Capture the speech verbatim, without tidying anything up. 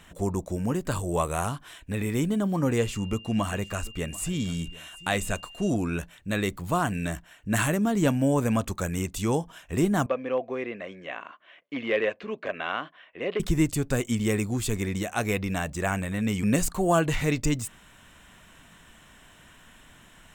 Kũndũ kũmũ rĩtahuaga na rĩrĩa inene mũno rĩa cumbĩ kuma harĩ Caspian Sea, Isaac Kul na Lake Van, na harĩ maria mothe matukanĩtio rĩ namba mĩrongo ĩrĩ na inya. Iria rĩa Turkana rĩandĩkithĩtio ta iria rĩgucagĩrĩria agendi na njĩra nene nĩ UNESCO World Heritage